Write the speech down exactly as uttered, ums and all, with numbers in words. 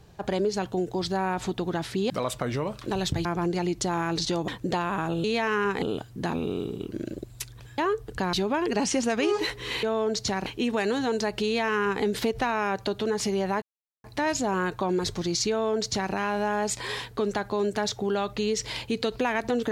premis del concurs de fotografia de l'Espai Jove de l'Espai que van realitzar els joves del dia del que jove, gràcies David doncs, i bueno, doncs aquí uh, hem fet uh, tota una sèrie d'actes uh, com exposicions, xerrades, contacontes, col·loquis i tot plegat doncs